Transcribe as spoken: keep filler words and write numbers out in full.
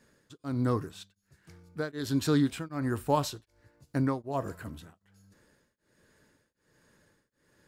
unnoticed. That is, until you turn on your faucet and no water comes out.